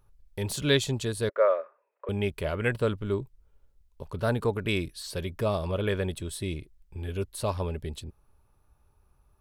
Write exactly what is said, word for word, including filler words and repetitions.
Installation చేసాక కొన్ని cabinet తలుపులు ఒకదానికొకటి సరిగ్గా అమరలేదని చూసి నిరుత్సాహమనిపించింది.